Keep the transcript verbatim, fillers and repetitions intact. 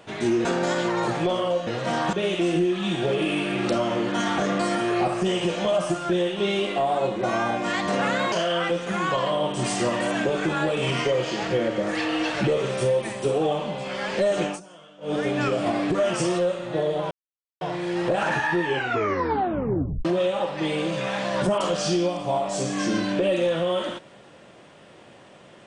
Come on, baby, who you waiting on? I think it must have been me all along. And if come on too strong, but the way you brush your hair back, looking towards the door, every time you open your heart breaks a little more. I can feel it way on me. Promise you a heart so true, begging honey.